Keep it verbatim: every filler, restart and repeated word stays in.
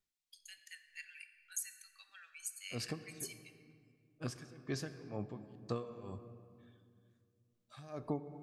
entenderle. No sé tú cómo lo viste Es que, al principio. es que se empieza como un poquito, ah, co-